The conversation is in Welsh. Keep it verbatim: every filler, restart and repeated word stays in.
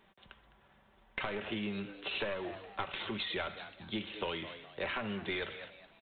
Caer Hun, Llew, a'r llwysiad ieithoedd ehangdir